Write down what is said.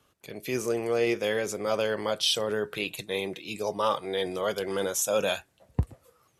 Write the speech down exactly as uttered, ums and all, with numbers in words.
Confusingly, there is another, much shorter peak named Eagle Mountain in northern Minnesota.